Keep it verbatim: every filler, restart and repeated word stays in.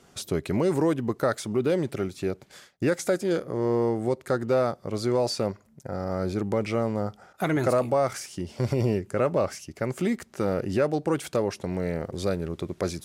стойки. Мы вроде бы как соблюдаем нейтралитет. Я, кстати, вот когда развивался Азербайджано-Карабахский Карабахский конфликт, я был против того, что мы заняли вот эту позицию